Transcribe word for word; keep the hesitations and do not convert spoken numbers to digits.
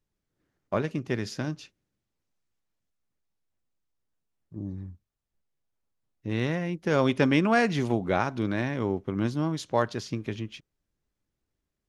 Olha que interessante. Hum. É, então, e também não é divulgado, né? Ou pelo menos não é um esporte assim que a gente.